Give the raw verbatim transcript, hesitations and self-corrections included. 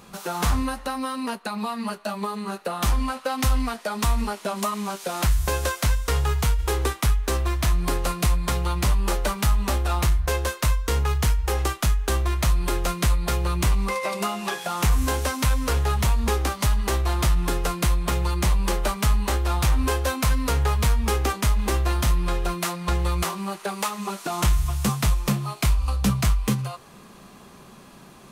Mama tama mata mama tama mata mama tama mata mama tama mata